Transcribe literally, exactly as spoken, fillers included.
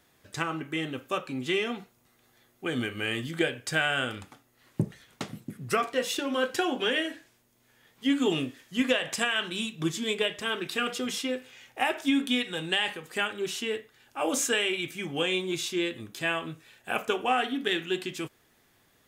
Time to be in the fucking gym? Wait a minute, man. You got time. Drop that shit on my toe, man. You gon' you got time to eat, but you ain't got time to count your shit? After you get in the knack of counting your shit, I would say if you weighing your shit and counting, after a while you better look at your